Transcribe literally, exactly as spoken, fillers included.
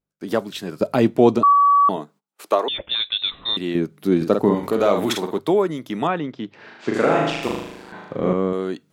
яблочный этот iPod второй. И, то есть такой, когда вышел такой тоненький, маленький, с экранчиком. Э,